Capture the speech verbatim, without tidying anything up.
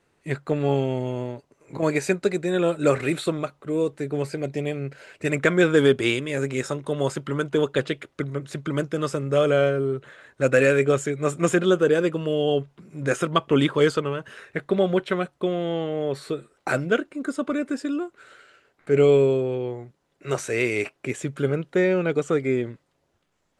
Es como, como que siento que tiene lo- los riffs son más crudos, te- como se mantienen, tienen cambios de B P M, así que son como simplemente vos caché que prim- simplemente no se han dado la, la tarea de cosas, no, no sería la tarea de como de hacer más prolijo eso nomás. Es como mucho más como su- under, que incluso podrías decirlo, pero no sé, es que simplemente una cosa que